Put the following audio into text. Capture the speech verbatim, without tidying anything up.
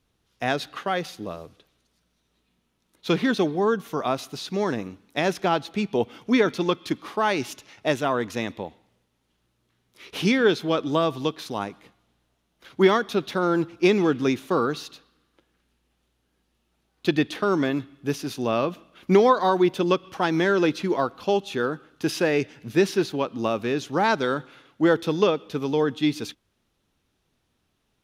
as Christ loved. So here's a word for us this morning. As God's people, we are to look to Christ as our example. Here is what love looks like. We aren't to turn inwardly first to determine this is love, nor are we to look primarily to our culture to say this is what love is. Rather, we are to look to the Lord Jesus.